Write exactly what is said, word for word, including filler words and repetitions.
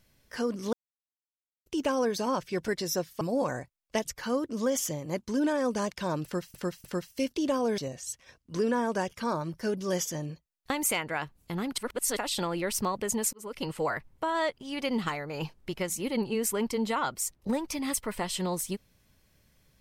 Code LISTEN. fifty dollars off your purchase of more. That's code LISTEN at Blue Nile dot com for, for, for fifty dollars. Blue Nile dot com, code LISTEN. I'm Sandra, and I'm the professional your small business was looking for. But you didn't hire me because you didn't use LinkedIn Jobs. LinkedIn has professionals you...